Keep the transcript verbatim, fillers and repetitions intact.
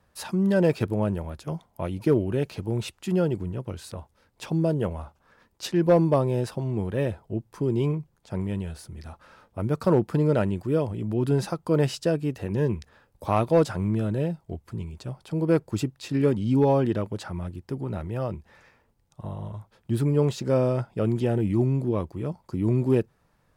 삼 년에 개봉한 영화죠. 아, 이게 올해 개봉 십 주년이군요. 벌써. 천만 영화. 칠 번 방의 선물의 오프닝 장면이었습니다. 완벽한 오프닝은 아니고요. 이 모든 사건의 시작이 되는 과거 장면의 오프닝이죠. 천구백구십칠 년 이월이라고 자막이 뜨고 나면 어, 유승용 씨가 연기하는 용구하고요. 그 용구의